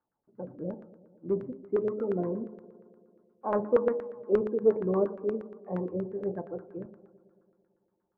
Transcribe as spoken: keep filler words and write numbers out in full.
Okay. Digit zero to nine. Alphabet A to Z lowercase and A to Z uppercase.